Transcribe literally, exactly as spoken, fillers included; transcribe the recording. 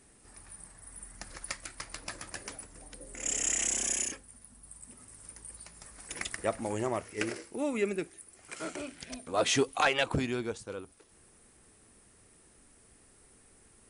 Yapma, oynama artık. Elini. Uuu, yemi döktü. Bak şu ayna kuyruğu gösterelim.